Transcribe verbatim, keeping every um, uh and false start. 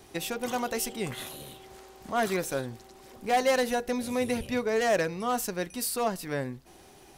Deixa eu tentar matar esse aqui. Mais, desgraçado. Galera, já temos uma Enderpeel, galera. Nossa, velho, que sorte, velho.